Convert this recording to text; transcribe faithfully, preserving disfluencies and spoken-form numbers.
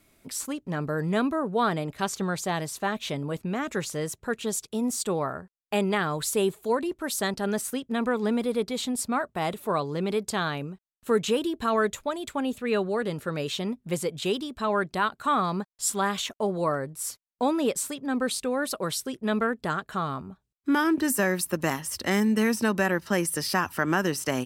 Sleep Number, number one in customer satisfaction with mattresses purchased in-store. And now save forty percent on the Sleep Number limited edition smart bed for a limited time. For J D Power twenty twenty-three award information, visit j d power dot com slash awards. Only at Sleep Number stores or sleep number dot com. Mom deserves the best, and there's no better place to shop for Mother's Day